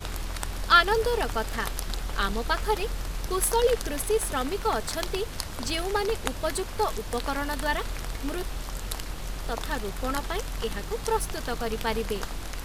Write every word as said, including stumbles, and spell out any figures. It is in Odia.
ଆନନ୍ଦର କଥା, ଆମ ପାଖରେ କୁଶଳୀ କୃଷି ଶ୍ରମିକ ଅଛନ୍ତି ଯେଉଁମାନେ ଉପଯୁକ୍ତ ଉପକରଣ ଦ୍ୱାରା ମୃତ ତଥା ରୋପଣ ପାଇଁ ଏହାକୁ ପ୍ରସ୍ତୁତ କରିପାରିବେ।